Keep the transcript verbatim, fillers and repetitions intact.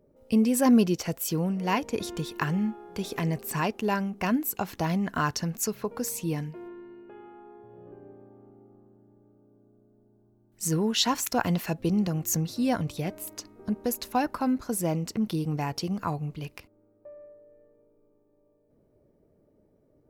In dieser Meditation leite ich dich an, dich eine Zeit lang ganz auf deinen Atem zu fokussieren. So schaffst du eine Verbindung zum Hier und Jetzt und bist vollkommen präsent im gegenwärtigen Augenblick.